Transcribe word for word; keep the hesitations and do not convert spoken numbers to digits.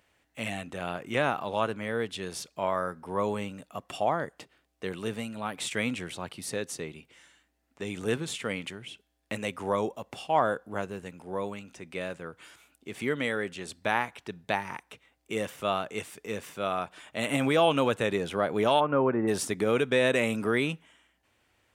And uh, yeah, a lot of marriages are growing apart. They're living like strangers, like you said, Sadie. They live as strangers, and they grow apart rather than growing together. If your marriage is back to back, if uh, if if uh, and, and we all know what that is, right? We all know what it is to go to bed angry